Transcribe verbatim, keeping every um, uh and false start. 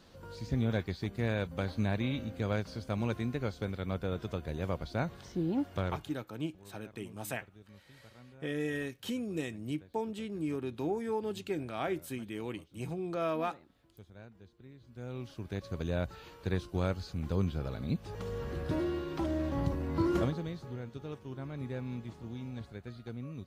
Sí senyora, que sé que vas anar-hi i que vas estar molt atenta, que vas prendre nota de tot el que allà va passar. Sí. Per... 明らかにされていません。えー、近年日本人による同様の事件が相次いでおり、日本側は Això serà després del sorteig que va allà tres quarts d'onze de la nit. A més a més, durant tot el programa anirem distribuint estratègicament